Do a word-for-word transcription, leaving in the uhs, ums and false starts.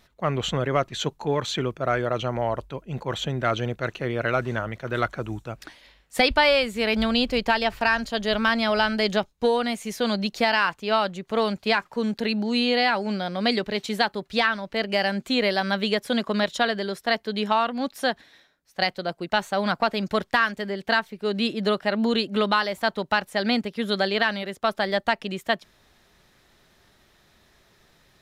Quando sono arrivati i soccorsi, l'operaio era già morto, in corso indagini per chiarire la dinamica dell'accaduta. Sei paesi, Regno Unito, Italia, Francia, Germania, Olanda e Giappone, si sono dichiarati oggi pronti a contribuire a un non meglio precisato piano per garantire la navigazione commerciale dello stretto di Hormuz. Stretto da cui passa una quota importante del traffico di idrocarburi globale, è stato parzialmente chiuso dall'Iran in risposta agli attacchi di Stati